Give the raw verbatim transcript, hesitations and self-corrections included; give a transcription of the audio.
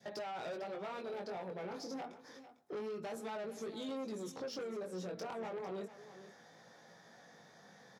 da äh, lange war und dann hat er auch übernachtet. Und das war dann für ihn dieses Kuscheln, dass ich halt da war noch nicht.